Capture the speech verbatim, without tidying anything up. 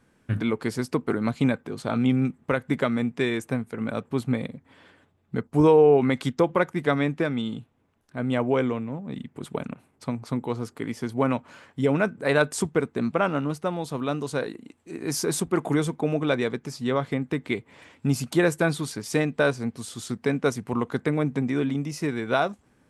de lo que es esto, pero imagínate, o sea, a mí m- prácticamente esta enfermedad pues me, me pudo, me quitó prácticamente a mi, a mi abuelo, ¿no? Y pues bueno, son, son cosas que dices, bueno, y a una edad súper temprana, no estamos hablando, o sea, y- es es súper curioso cómo la diabetes se lleva a gente que ni siquiera está en sus sesentas, en tus- sus setentas, y por lo que tengo entendido, el índice de edad